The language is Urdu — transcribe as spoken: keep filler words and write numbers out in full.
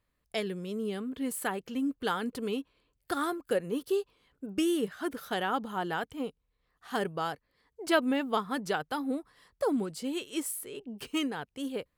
ایلومینیم ری سائیکلنگ پلانٹ میں کام کرنے کے بے حد خراب حالات ہیں۔ ہر بار جب میں وہاں جاتا ہوں تو مجھے اس سے گھن آتی ہے۔